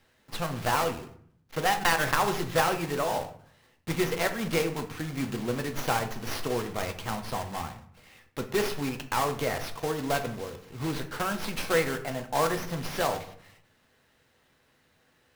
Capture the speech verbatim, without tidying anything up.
term value. For that matter, how is it valued at all? Because every day we're previewed the limited side to the story by accounts online. But this week, our guest, Corey Leavenworth, who is a currency trader and an artist himself,